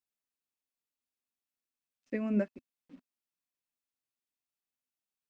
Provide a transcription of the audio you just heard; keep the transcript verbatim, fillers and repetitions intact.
Segunda fila.